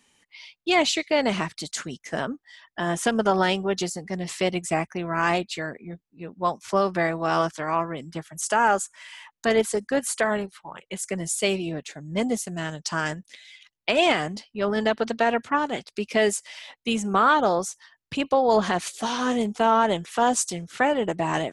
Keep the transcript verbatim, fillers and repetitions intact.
Yes, you're going to have to tweak them. Uh, some of the language isn't going to fit exactly right. You're, you're, you won't flow very well if they're all written different styles, but it's a good starting point. It's going to save you a tremendous amount of time, and you'll end up with a better product, because these models, people will have thought and thought and fussed and fretted about it